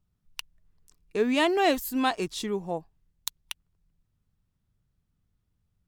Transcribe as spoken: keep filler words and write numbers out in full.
Ewia no a esuma ekyir hɔ.